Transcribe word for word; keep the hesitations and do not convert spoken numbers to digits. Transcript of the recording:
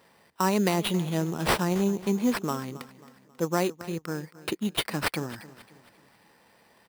I imagine him assigning in his mind the right paper to each customer.